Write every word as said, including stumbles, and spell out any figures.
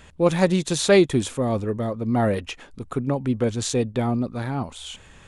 What had he to say to his father about the marriage that could not be better said down at the house?